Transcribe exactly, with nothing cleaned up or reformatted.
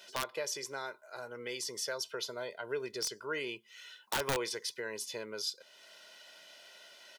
podcast. He's not an amazing salesperson. I, I really disagree. I've always experienced him as